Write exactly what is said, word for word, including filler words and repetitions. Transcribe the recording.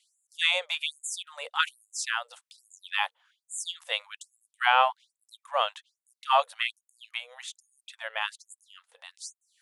flame began suddenly uttering sounds of that something which growl and grunt dogs make being restored to their master's confidence.